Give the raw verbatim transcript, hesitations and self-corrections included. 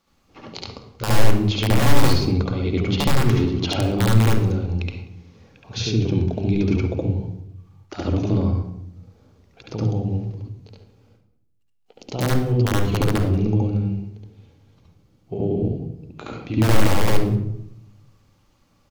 나는 이제 좀 나아졌으니까 이게 좀 친구들이 잘 만난다는 게 확실히 좀 공기도 좋고 다르구나 했던 거고, 다른 더 기억에 남는 거는 뭐 그 미국 나가고